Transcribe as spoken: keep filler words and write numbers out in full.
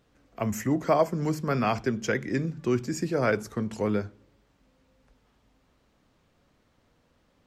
Am Flughafen muss man nach dem Check-in durch die Sicherheitskontrolle.